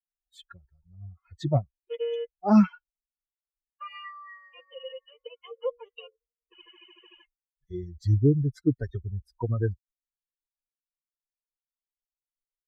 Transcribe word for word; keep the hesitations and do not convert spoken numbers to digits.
鹿だな。はちばん。ああ。えー、自分で作った曲に突っ込まれる。